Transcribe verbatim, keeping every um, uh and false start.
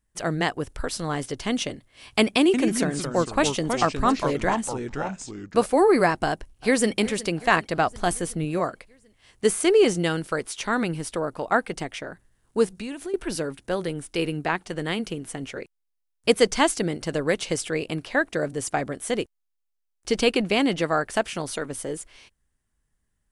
are met with personalized attention, and any, any concerns, concerns or questions, or questions are promptly, are addressed. promptly addressed. Before we wrap up, here's an interesting fact about Plessis, New York. The city is known for its charming historical architecture, with beautifully preserved buildings dating back to the nineteenth century. It's a testament to the rich history and character of this vibrant city. To take advantage of our exceptional services,